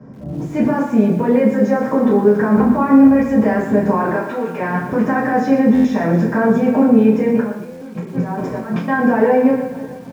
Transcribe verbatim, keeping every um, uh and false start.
Sipas tij, policia gjatë kontrollit kanë bërë një Mercedes me targa turke. Për ta ka qenë dyshim të kanë ndjekur mjetin, makina ndaloj një